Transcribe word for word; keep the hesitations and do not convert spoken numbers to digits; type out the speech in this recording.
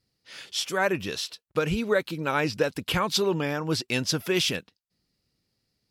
strategist, but he recognized that the counsel of man was insufficient.